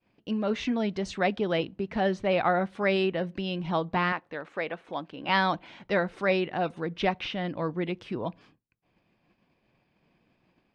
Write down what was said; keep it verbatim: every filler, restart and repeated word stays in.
emotionally dysregulate because they are afraid of being held back. They're afraid of flunking out. They're afraid of rejection or ridicule.